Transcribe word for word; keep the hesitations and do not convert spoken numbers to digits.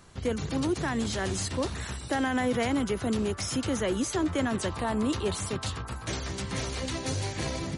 telopolo tany Jalisco, tanàna iray andrefany Meksika izay isan'ny tena anjakan'ny herisetra.